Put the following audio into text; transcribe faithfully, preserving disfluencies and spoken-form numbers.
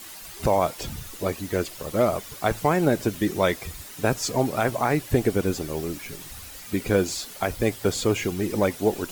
thought, like you guys brought up, I find that to be like, that's, I, I think of it as an illusion, because I think the social media, like what we're